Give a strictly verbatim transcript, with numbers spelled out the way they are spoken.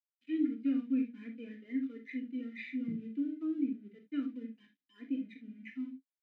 天主教会法典联合制定适用于东方领域的教会法法典之名称。